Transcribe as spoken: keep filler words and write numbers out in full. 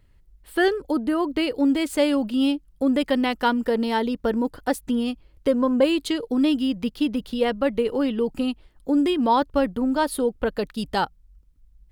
Film उद्योग दे उं'दे सैहयोगियें, उं'दे कन्नै कम्म करने आह्‌ली प्रमुख हस्तियें ते मुंबई च उ'नें गी दिक्खी दिक्खियै बड्डे होए लोकें उं'दी मौत पर डूंह्गा सोग प्रकट कीता।